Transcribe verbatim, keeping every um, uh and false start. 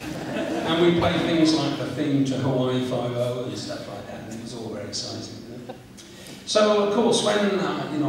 And we played things like the theme to Hawaii Five-O and stuff like that, and it was all very exciting. So, of course, when, uh, you know,